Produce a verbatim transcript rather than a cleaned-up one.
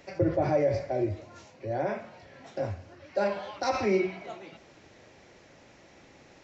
berbahaya sekali, ya. Nah, tapi